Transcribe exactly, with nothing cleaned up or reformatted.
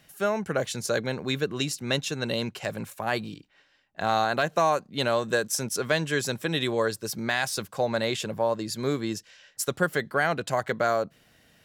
film production segment, we've at least mentioned the name Kevin Feige. Uh, and I thought, you know, that since Avengers Infinity War is this massive culmination of all these movies, it's the perfect ground to talk about